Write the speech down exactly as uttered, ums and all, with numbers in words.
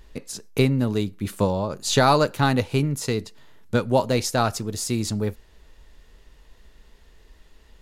It's in the league before. Charlotte kind of hinted that what they started with the season with